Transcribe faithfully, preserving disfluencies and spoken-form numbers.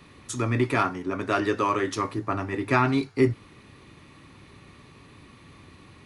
sudamericani, la medaglia d'oro ai Giochi Panamericani e